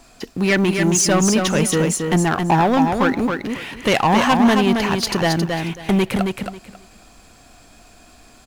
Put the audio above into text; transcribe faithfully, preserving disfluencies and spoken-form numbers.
We are making, we are making so, many, so choices, many choices, and they're, and they're all, all important. important. They all they have all money, have money attached, attached to them, to them and they can. And they can